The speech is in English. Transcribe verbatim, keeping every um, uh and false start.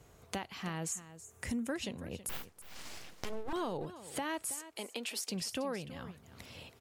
that has conversion rates. And whoa, that's an interesting story now.